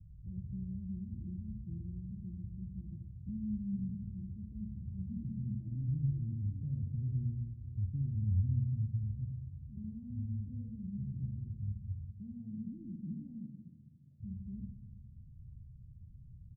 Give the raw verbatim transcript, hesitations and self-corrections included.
有些很多零花钱啊，这种都挺好的，嗯，挺好拿去做手套。嗯，我们这个房子盖的时候是补助了两万三千块。哦，这个房子在这个城市。哦，你以前是在哪？美国。